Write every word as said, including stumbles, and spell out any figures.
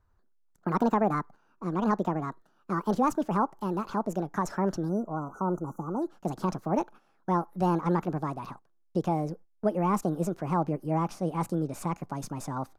We're not going to cover it up. I'm not going to help you cover it up. Uh, and if you ask me for help, and that help is going to cause harm to me or harm to my family because I can't afford it, well, then I'm not going to provide that help. Because what you're asking isn't for help. You're, you're actually asking me to sacrifice myself